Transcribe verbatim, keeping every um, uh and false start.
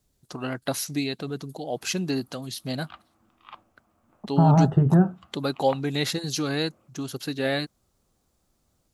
थोड़ा टफ भी है, तो मैं तुमको ऑप्शन दे देता हूँ इसमें ना। हाँ तो हाँ जो ठीक है। तो भाई कॉम्बिनेशन जो है, जो सबसे जाए